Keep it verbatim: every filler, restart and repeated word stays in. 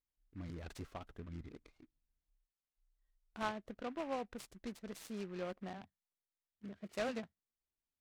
мои артефакты, мои реликвии. А ты пробовала поступить в России в лётное? Не хотела ли?